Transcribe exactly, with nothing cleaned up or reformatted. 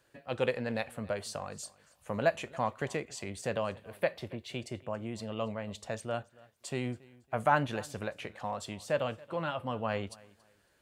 I got it in the net from both sides. From electric car critics who said I'd effectively cheated by using a long-range Tesla, to evangelists of electric cars who said I'd gone out of my way